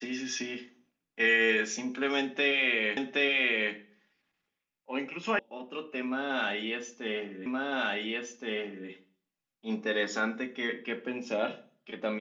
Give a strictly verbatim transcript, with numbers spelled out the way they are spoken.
Sí, sí, sí. Eh, simplemente, simplemente- o incluso hay otro tema ahí, este, tema ahí, este, interesante que, que pensar, que también